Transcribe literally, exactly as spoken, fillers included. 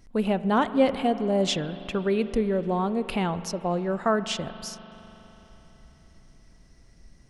We have not yet had leisure to read through your long accounts of all your hardships.